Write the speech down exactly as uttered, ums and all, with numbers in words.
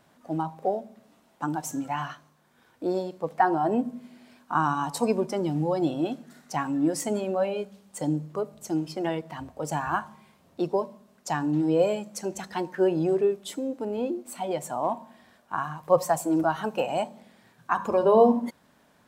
고맙고 반갑습니다. 이 법당은 아, 초기불전연구원이 장류 스님의 전법 정신을 담고자 이곳 장류에 정착한 그 이유를 충분히 살려서 아, 법사 스님과 함께 앞으로도